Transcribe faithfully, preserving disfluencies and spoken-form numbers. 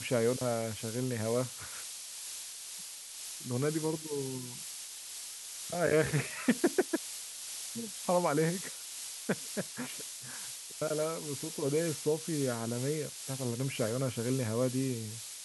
مش عيونها شاغلني هوا. الاغنيه دي برضو. اه يا اخي. حرام عليك. لا لا، بصوت وداع الصافي عالميه بتاعت اللي مش عيونها شاغلني هوا دي.